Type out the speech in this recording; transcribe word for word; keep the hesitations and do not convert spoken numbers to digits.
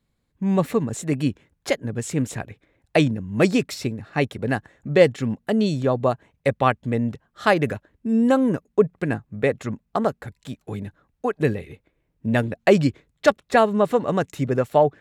ꯃꯐꯝ ꯑꯁꯤꯗꯒꯤ ꯆꯠꯅꯕ ꯁꯦꯝ ꯁꯥꯔꯦ꯫ ꯑꯩꯅ ꯃꯌꯦꯛ ꯁꯦꯡꯅ ꯍꯥꯏꯈꯤꯕꯅ ꯕꯦꯗꯔꯨꯝ ꯑꯅꯤ ꯌꯥꯎꯕ ꯑꯦꯄꯥꯔꯠꯃꯦꯟꯠ ꯍꯥꯏꯔꯒ ꯅꯪꯅ ꯎꯠꯄꯅ ꯕꯦꯗꯔꯨꯝ ꯑꯃꯈꯛꯀꯤ ꯑꯣꯏꯅ ꯎꯠꯂ ꯂꯩꯔꯦ꯫ ꯅꯪꯅ ꯑꯩꯒꯤ ꯆꯞ ꯆꯥꯕ ꯃꯐꯝ ꯑꯃ ꯊꯤꯕꯗ ꯐꯥꯎ